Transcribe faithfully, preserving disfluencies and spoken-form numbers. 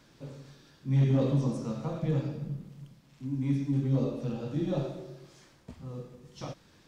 Nije bila Tuzlanska kapija, nije bila Ferhadija, čak